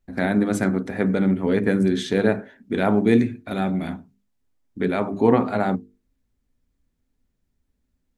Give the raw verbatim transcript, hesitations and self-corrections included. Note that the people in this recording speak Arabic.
كان عندي مثلا، كنت احب انا من هواياتي انزل الشارع، بيلعبوا بيلي العب معاهم، بيلعبوا كوره العب.